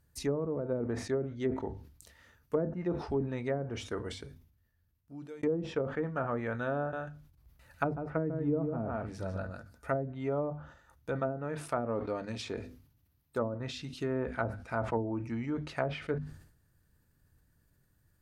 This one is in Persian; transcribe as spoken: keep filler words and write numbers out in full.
بسیار و در بسیار یکو. باید دید کلنگر داشته باشه. بودایای شاخه مهایانه از پرگیا حرف میزنند. پرگیا به معنای فرادانشه، دانشی که از تفاوت‌جویی و کشف